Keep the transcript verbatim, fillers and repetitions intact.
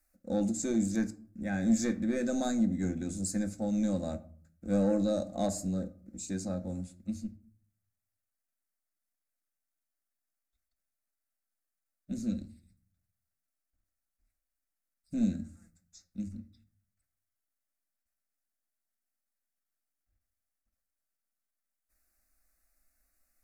oldukça ücret yani ücretli bir eleman gibi görülüyorsun. Seni fonluyorlar ve orada aslında bir şeye sahip olmuş.